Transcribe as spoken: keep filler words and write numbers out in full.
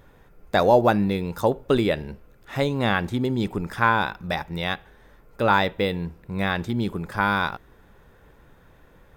แต่ว่าวันหนึ่งเขาเปลี่ยนให้งานที่ไม่มีคุณค่าแบบนี้กลายเป็นงานที่มีคุณค่า